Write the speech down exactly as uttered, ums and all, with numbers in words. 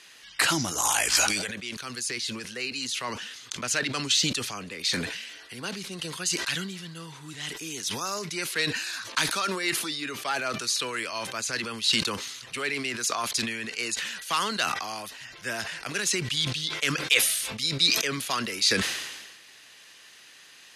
Come Alive. We're going to be in conversation with ladies from Basadi Bamushito Foundation. And you might be thinking, Khosi, I don't even know who that is. Well, dear friend, I can't wait for you to find out the story of Basadi Bamushito. Joining me this afternoon is founder of the, I'm going to say B B M F, B B M Foundation.